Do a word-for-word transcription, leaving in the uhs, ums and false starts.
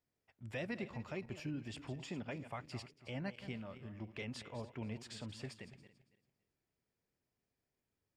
Hvad vil det konkret betyde, hvis Putin rent faktisk anerkender Lugansk og Donetsk som selvstændige?